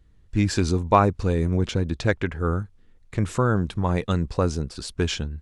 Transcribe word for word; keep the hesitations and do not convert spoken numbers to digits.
Pieces of byplay in which I detected her confirmed my unpleasant suspicion.